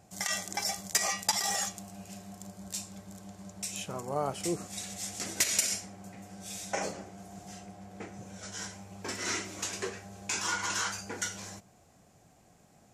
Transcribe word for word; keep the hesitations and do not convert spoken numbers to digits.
शाबाश।